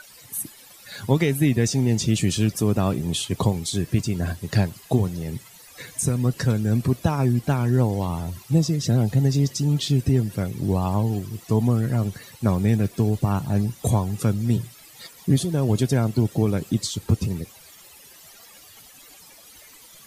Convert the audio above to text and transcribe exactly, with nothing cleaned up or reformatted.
我给自己的信念期许是做到饮食控制，毕竟呢，你看过年怎么可能不大鱼大肉啊？那些想想看，那些精致淀粉，哇哦，多么让脑内的多巴胺狂分泌。于是呢，我就这样度过了一直不停的